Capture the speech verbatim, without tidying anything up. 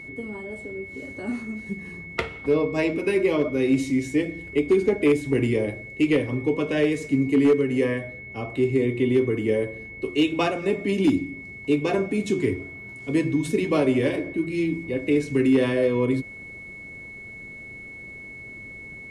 तुम्हारा शुरू किया था। तो भाई पता है क्या होता है इस चीज से, एक तो इसका टेस्ट बढ़िया है, ठीक है, हमको पता है ये स्किन के लिए बढ़िया है, आपके हेयर के लिए बढ़िया है, तो एक बार हमने पी ली, एक बार हम पी चुके, अब ये दूसरी बारी है क्योंकि यार टेस्ट बढ़िया है और इस